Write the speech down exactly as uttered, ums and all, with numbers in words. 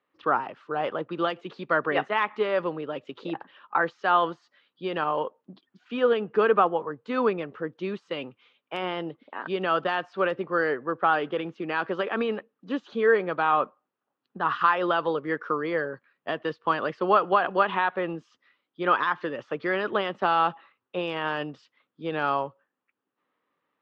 thrive, right? Like we like to keep our brains yep. active, and we like to keep yeah. ourselves, you know, feeling good about what we're doing and producing. And, yeah. you know, that's what I think we're, we're probably getting to now. Cause like, I mean, just hearing about the high level of your career at this point, like, so what, what, what happens, you know, after this? Like you're in Atlanta and, you know,